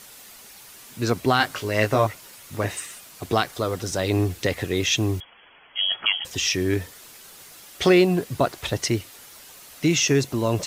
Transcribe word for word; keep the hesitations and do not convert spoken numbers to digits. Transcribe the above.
There's a black leather with a black flower design decoration. The shoe. Plain but pretty. These shoes belong to